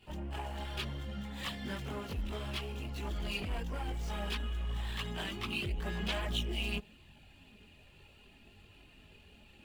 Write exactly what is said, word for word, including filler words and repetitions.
Напротив твои темные глаза, они как мрачные.